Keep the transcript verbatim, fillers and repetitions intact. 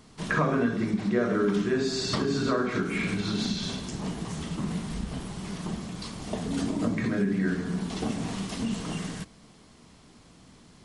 covenanting together. This this is our church. This is I'm committed here.